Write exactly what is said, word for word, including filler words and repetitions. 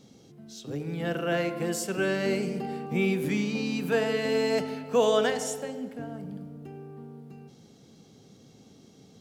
Soñarei che sarei e vive con este engaño.